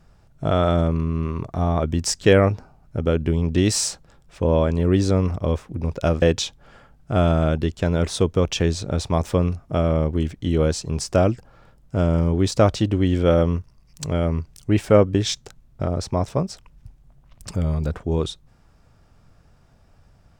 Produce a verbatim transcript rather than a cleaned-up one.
um, are a bit scared about doing this for any reason of who don't have Edge. Uh, they can also purchase a smartphone uh, with E O S installed. Uh, we started with um, um, refurbished uh, smartphones. Uh, that was